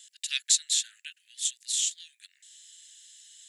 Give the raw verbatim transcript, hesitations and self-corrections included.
The tocsin sounded also the slogan.